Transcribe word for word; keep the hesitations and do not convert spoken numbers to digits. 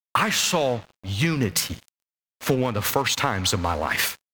I saw unity for one of the first times in my life.